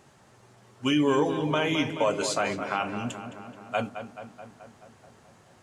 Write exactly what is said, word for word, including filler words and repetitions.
We were all made by the same hand, and